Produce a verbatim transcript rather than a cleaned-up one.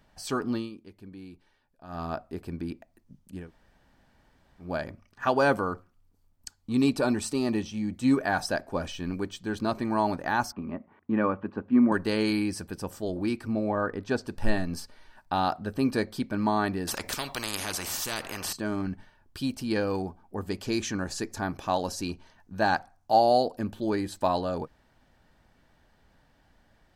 Certainly, it can be, uh, it can be, you know, way. However, you need to understand as you do ask that question, which there's nothing wrong with asking it. You know, if it's a few more days, if it's a full week more, it just depends. Uh, the thing to keep in mind is a company has a set in stone P T O or vacation or sick time policy that all employees follow.